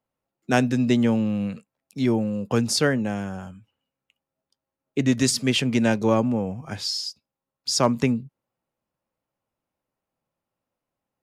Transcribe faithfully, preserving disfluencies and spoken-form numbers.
nandun din yung yung concern na i-dismiss yung ginagawa mo as something